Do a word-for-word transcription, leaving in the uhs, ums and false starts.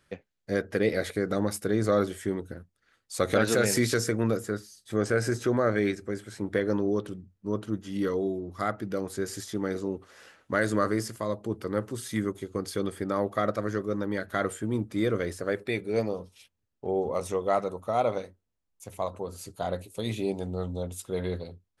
É, tre- acho que dá umas três horas de filme, cara. Só que a hora que Mais você ou assiste a menos. segunda, se se você assistir uma vez, depois, tipo assim, pega no outro, no outro dia, ou rapidão, você assistir mais um, mais uma vez, você fala, puta, não é possível o que aconteceu no final. O cara tava jogando na minha cara o filme inteiro, velho. Você vai pegando o, as jogadas do cara, velho. Você fala, pô, esse cara aqui foi gênio na na hora de escrever, velho.